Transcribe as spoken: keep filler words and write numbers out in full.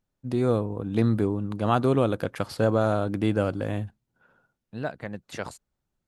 دي والليمبي والجماعة دول، ولا كانت شخصية بقى جديدة ولا ايه؟ لا كانت شخصية